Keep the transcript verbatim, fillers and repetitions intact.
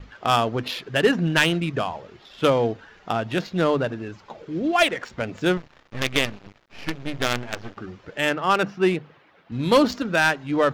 uh, which that is ninety dollars. So uh, just know that it is quite expensive, and again, should be done as a group. And honestly, most of that you are